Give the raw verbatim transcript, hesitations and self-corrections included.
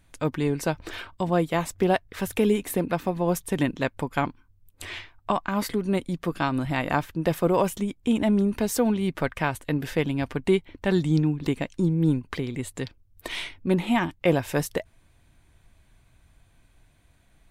oplevelser, og hvor jeg spiller forskellige eksempler fra vores Talentlab-program. Og afsluttende i programmet her i aften, der får du også lige en af mine personlige podcast-anbefalinger på det, der lige nu ligger i min playliste. Men her allerførst